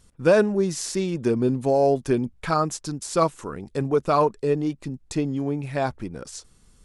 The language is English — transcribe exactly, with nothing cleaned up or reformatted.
then we see them involved in constant suffering and without any continuing happiness.